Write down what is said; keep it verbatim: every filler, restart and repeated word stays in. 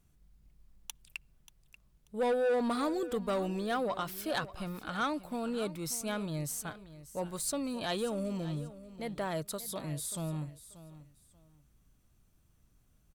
Wɔwɔ Mahamudu Bawumia wɔ afe apem ahankron ne aduosia mmiɛnsa wɔ bosome Ayɛwohu mu ne da a ɛtɔ so nson mu.